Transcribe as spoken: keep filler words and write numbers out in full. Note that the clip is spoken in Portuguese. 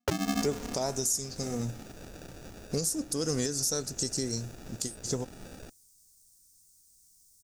preocupado assim com, com o futuro mesmo, sabe? Do que que, do que, que eu vou